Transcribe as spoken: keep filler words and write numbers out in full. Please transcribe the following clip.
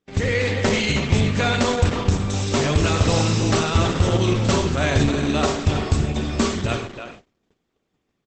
Che ti dicano è una donna molto bella.